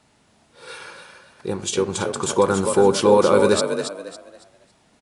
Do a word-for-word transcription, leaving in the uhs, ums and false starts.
The Empress Children's Tactical Squad and the Forge Lord over this.